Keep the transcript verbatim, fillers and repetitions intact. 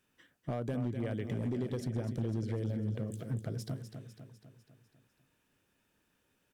uh, than the reality. And the latest example is Israel and, uh, and Palestine.